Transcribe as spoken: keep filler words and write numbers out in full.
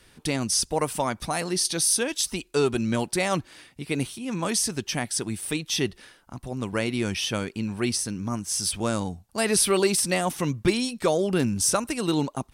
Down Spotify playlist, just search The Urban Meltdown. You can hear most of the tracks that we featured up on the radio show in recent months as well. Latest release now from B. Golden, something a little up